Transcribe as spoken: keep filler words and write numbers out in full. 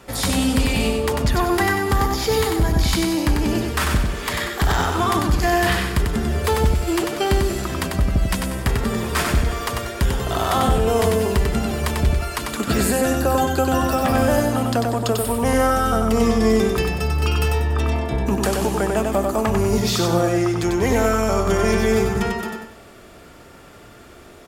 Nitakutafunia mimi, nitakupenda mpaka mwisho wa hii dunia baby.